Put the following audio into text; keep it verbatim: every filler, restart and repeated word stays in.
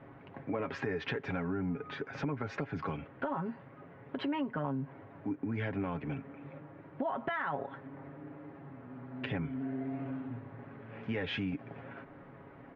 Went upstairs, checked in her room. Some of her stuff is gone. Gone? What do you mean gone? We, we had an argument. What about? Kim. Yeah, she...